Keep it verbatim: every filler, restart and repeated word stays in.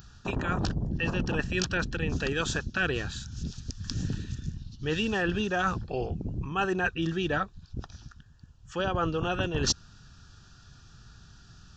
es de trescientas treinta y dos hectáreas. Medina Elvira o Madinat Elvira fue abandonada en el